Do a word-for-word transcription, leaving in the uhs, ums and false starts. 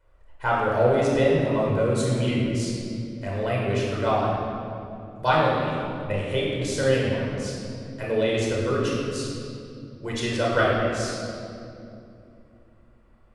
Have there always been among those who muse and languish for God. Violently they hate the discerning ones and the latest of virtues, which is uprightness.